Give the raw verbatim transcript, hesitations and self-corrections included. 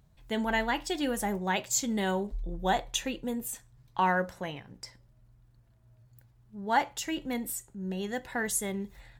then what I like to do is I like to know what treatments are planned. What treatments may the person